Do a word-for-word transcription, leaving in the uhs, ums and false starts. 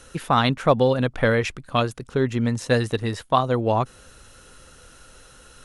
You find trouble in a parish because the clergyman says that his father walked